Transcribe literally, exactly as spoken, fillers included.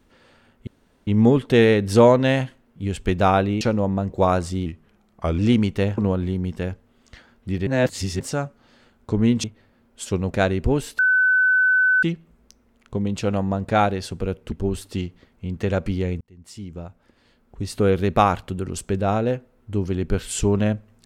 In molte zone gli ospedali sono quasi al limite, sono al limite di tenersi senza, cominci, sono cari i posti, cominciano a mancare soprattutto i posti in terapia intensiva. Questo è il reparto dell'ospedale dove le persone